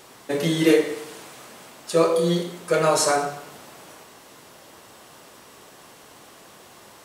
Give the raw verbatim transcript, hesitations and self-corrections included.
第一类就一跟到三。